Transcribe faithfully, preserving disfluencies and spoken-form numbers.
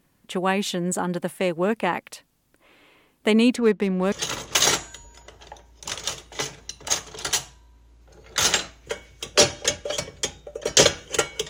situations under the Fair Work Act. They need to have been working.